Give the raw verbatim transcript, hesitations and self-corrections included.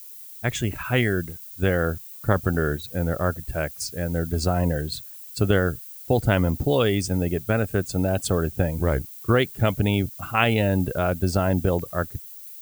actually hired their carpenters and their architects and their designers. So they're full-time employees and they get benefits and that sort of thing. Right. Great company, high-end uh, design build archi-